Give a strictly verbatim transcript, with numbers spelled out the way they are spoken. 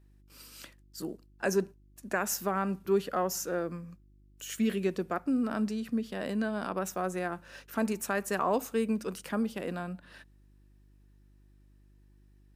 So, also das waren durchaus ähm, schwierige Debatten, an die ich mich erinnere, aber es war sehr, ich fand die Zeit sehr aufregend und ich kann mich erinnern,